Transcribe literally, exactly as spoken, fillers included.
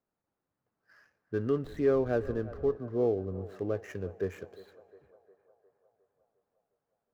The nuncio has an important role in the selection of bishops.